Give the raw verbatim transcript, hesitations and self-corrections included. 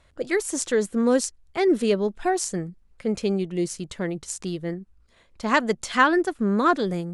"But your sister is the most enviable person," continued Lucy, turning to Stephen. "To have the talent of modelling